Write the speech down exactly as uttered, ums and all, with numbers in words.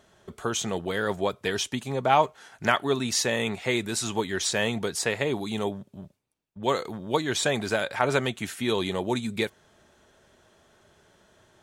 the person aware of what they're speaking about, not really saying, hey, this is what you're saying, but say, hey, well, you know, what what you're saying, does that, how does that make you feel? You know, what do you get?